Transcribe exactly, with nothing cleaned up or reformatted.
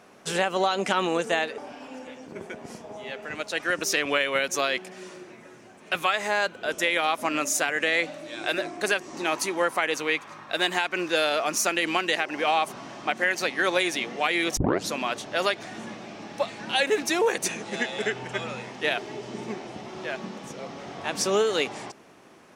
We have a lot in common with that. Yeah, pretty much. I grew up the same way, where it's like, if I had a day off on a Saturday, yeah. and because I have, you know, to work five days a week, and then happened to, on Sunday, Monday happened to be off, my parents were like, you're lazy. Why are you so much? I was like, but I didn't do it. Yeah, yeah, totally. Yeah. Yeah. So. Absolutely.